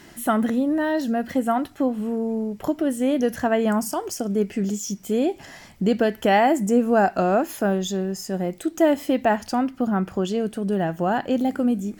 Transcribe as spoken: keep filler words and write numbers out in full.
Sandrine, je me présente pour vous proposer de travailler ensemble sur des publicités, des podcasts, des voix off. Je serai tout à fait partante pour un projet autour de la voix et de la comédie.